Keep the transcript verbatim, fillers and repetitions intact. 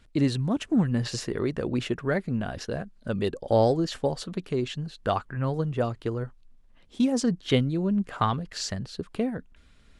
It is much more necessary that we should recognize that, amid all his falsifications, doctrinal and jocular, he has a genuine comic sense of character.